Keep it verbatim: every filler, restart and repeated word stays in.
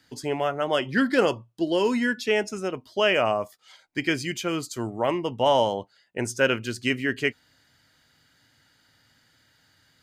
team on. And I'm like, you're going to blow your chances at a playoff because you chose to run the ball instead of just give your kick